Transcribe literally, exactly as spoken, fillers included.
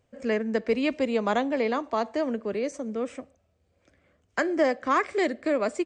இருந்த பெரிய பெரிய மரங்கள் எல்லாம் பார்த்து அவனுக்கு ஒரே சந்தோஷம். அந்த காட்டில் இருக்க வசி